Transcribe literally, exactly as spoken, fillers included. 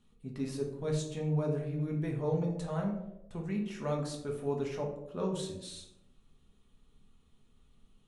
It is a question whether he will be home in time to reach Rugg's before the shop closes.